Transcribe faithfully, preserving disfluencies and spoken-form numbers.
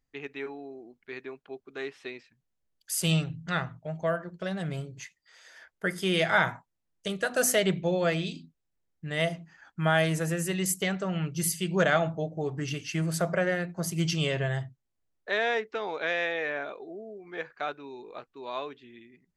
perdeu, perdeu um pouco da essência. Sim, ah, concordo plenamente. Porque, ah, tem tanta série boa aí, né? Mas às vezes eles tentam desfigurar um pouco o objetivo só para conseguir dinheiro, né? É, então, é, o mercado atual de